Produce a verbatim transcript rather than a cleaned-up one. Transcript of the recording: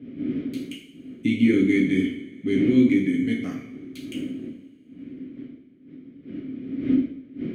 igi ọ̀gẹ̀dẹ̀ pẹ̀lú ọ̀gẹ̀dẹ̀ mẹ́ta.